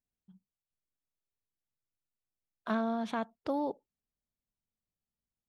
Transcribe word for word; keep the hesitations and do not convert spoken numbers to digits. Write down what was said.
Eee, satu